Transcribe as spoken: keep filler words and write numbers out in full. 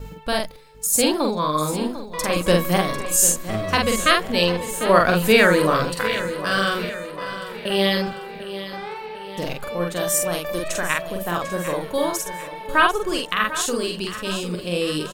But sing-along type events have been happening for a very long time. Um, and or just like the track without the vocals probably actually became a